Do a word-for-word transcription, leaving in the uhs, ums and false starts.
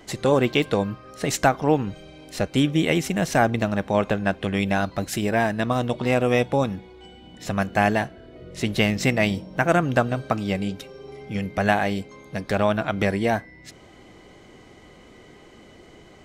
Si Tori kay Tom sa stockroom. Sa T V ay sinasabi ng reporter na tuloy na ang pagsira ng mga nuclear weapon. Samantala, si Jensen ay nakaramdam ng pagyanig. Yun pala ay nagkaroon ng aberya